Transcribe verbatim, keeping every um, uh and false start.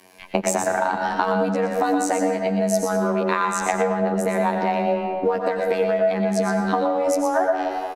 et cetera. Um, we did a fun segment in this one where we asked everyone that was there that day what their favorite Amazon colorways were.